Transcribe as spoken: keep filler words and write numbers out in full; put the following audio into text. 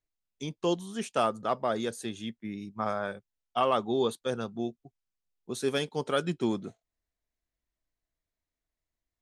em todos os estados, da Bahia, Sergipe, Alagoas, Pernambuco, você vai encontrar de tudo.